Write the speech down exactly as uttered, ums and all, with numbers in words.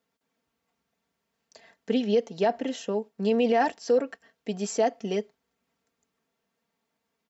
привет я пришел мне миллиард сорок пятьдесят лет